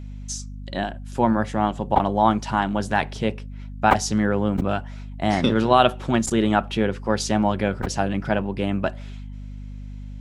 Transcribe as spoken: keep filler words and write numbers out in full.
uh, former Toronto football in a long time was that kick by Samir Lumumba. And there was a lot of points leading up to it. Of course, Samuel Gilchrist had an incredible game, but